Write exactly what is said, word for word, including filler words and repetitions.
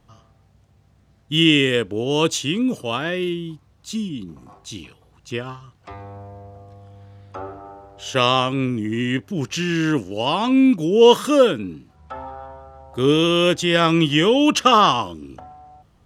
夜泊秦淮近酒家，商女不知亡国恨，隔江犹唱